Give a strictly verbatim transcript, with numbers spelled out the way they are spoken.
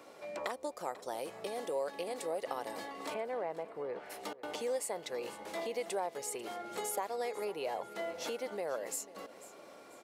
Apple CarPlay and or Android Auto, panoramic roof, keyless entry, heated driver's seat, satellite radio, heated mirrors.